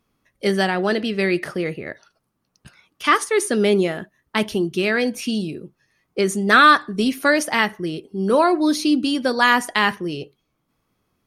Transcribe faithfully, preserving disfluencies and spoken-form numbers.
is that I want to be very clear here. Caster Semenya, I can guarantee you, is not the first athlete, nor will she be the last athlete